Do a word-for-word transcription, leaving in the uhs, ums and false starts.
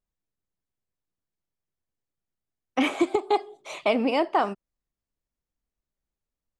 El mío también.